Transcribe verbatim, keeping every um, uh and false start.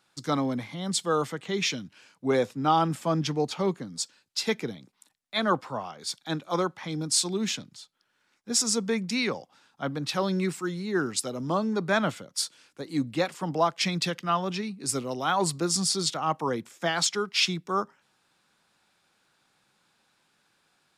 is going to enhance verification with non-fungible tokens, ticketing, enterprise, and other payment solutions. This is a big deal. I've been telling you for years that among the benefits that you get from blockchain technology is that it allows businesses to operate faster, cheaper,